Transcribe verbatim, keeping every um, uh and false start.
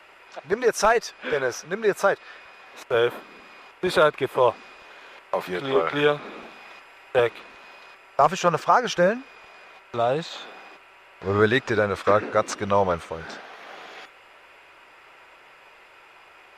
Nimm dir Zeit, Dennis. Nimm dir Zeit. Safe. Sicherheit geht vor. Auf jeden clear, Fall. Clear. Check. Darf ich schon eine Frage stellen? Gleich. Aber überleg dir deine Frage ganz genau, mein Freund.